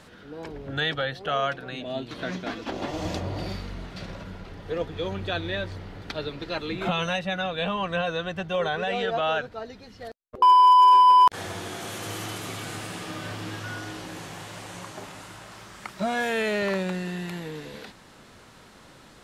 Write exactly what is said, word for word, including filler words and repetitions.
नहीं भाई स्टार्ट नहीं फिर रुक जाओ हुन चलने हजम तो कर लिए खाना शाना हो गया हुन हजम इत्थे दौड़ा लाइए बाहर हाय